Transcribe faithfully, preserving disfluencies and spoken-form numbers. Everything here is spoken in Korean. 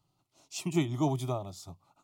심지어 읽어보지도 않았어.